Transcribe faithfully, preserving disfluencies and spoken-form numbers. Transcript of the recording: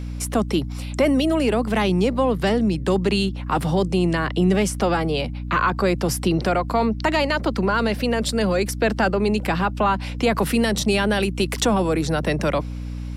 istoty. Ten minulý rok vraj nebol veľmi dobrý a vhodný na investovanie. A ako je to s týmto rokom? Tak aj na to tu máme finančného experta Dominika Hapla. Ty ako finančný analytik, čo hovoríš na tento rok?